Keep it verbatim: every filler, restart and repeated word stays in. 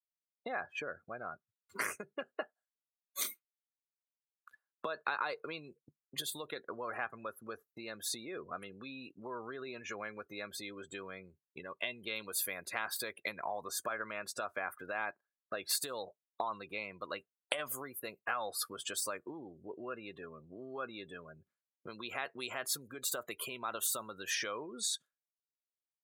Yeah, sure. Why not? But I, I mean, just look at what happened with, with the M C U. I mean, we were really enjoying what the M C U was doing. You know, Endgame was fantastic, and all the Spider-Man stuff after that, like, still on the game. But, like, everything else was just like, ooh, what, what are you doing? What are you doing? I mean, we had we had some good stuff that came out of some of the shows,